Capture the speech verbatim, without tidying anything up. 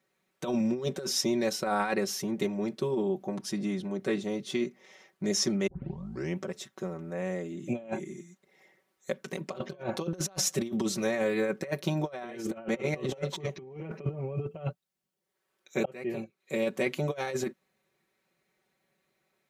Então, muito assim nessa área assim, tem muito, como que se diz, muita gente nesse meio bem praticando, né? E, né? e é, tem para outra, todas as tribos, né? Até aqui em Goiás exato, também a gente cultura, todo mundo tá, tá até, aqui, é, até aqui em Goiás